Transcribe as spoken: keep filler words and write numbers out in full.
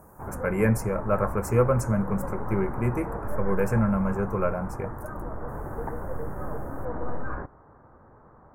L'experiència, la reflexió i el pensament constructiu i crític afavoreixen una major tolerància.